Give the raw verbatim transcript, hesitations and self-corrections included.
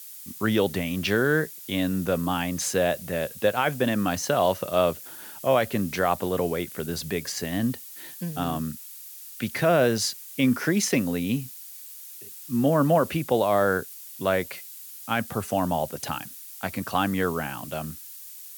real danger in the mindset that that I've been in myself of, oh, I can drop a little weight for this big sin. Mm-hmm. Um, because increasingly, more and more people are like, I perform all the time. I can climb year round. I'm